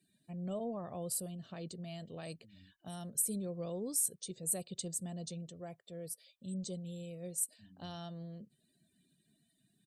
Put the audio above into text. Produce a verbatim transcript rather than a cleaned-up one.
I know are also in high demand, like mm. um, senior roles, chief executives, managing directors, engineers, mm. um,